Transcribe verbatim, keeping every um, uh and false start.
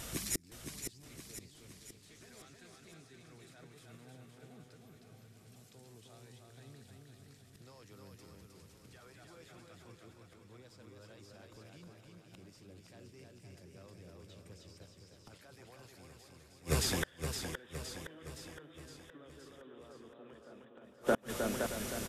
Pero antes de improvisar, pues uno pregunta, no todo lo sabe Jaime. No, yo no entiendo. Ya verás, voy a saludar a Isaac Holguín, que eres el alcalde encargado de las chicas chicas. Alcalde, buenos días. Gracias, gracias, gracias. Un placer saludarlos. ¿Cómo están?